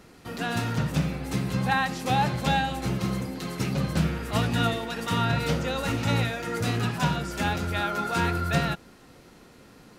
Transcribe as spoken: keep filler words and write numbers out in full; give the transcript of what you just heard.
Patchwork quilt. Oh no, what am I doing here in a house like Kerouac Bell?